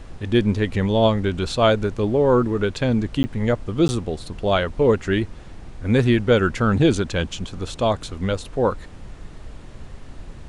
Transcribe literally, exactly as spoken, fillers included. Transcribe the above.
It didn't take him long to decide that the Lord would attend to keeping up the visible supply of poetry, and that he had better turn his attention to the stocks of messed pork.